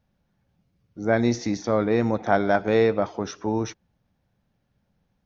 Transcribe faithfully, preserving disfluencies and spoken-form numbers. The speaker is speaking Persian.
زنی سی ساله مطلقه و خوشپوش